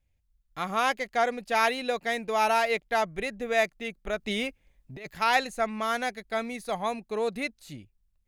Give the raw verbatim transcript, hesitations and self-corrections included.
अहाँक कर्मचारीलोकनि द्वारा एकटा वृद्ध व्यक्तिक प्रति देखायल सम्मानक कमीसँ हम क्रोधित छी।